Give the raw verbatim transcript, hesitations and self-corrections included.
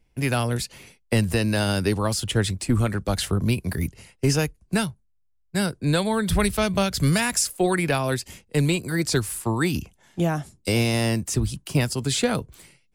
ninety dollars. And then uh, they were also charging two hundred bucks for a meet and greet. He's like, no, no, no more than twenty-five bucks, max forty dollars, and meet and greets are free. Yeah. And so he canceled the show.